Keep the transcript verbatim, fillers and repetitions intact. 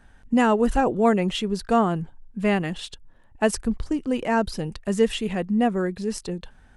Now, without warning, she was gone, vanished, as completely absent as if she had never existed.